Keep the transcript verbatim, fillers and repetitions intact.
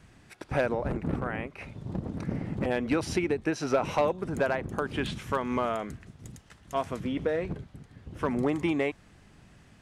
pedal and crank. And you'll see that this is a hub that I purchased from um, off of eBay from Windy Nate.